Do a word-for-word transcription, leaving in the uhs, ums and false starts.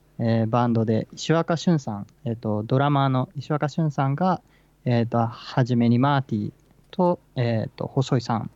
えー、バンドで石若俊さん、えー、とドラマーの石若俊さんが、えー、と初めにマーティと,、えー、と細井さん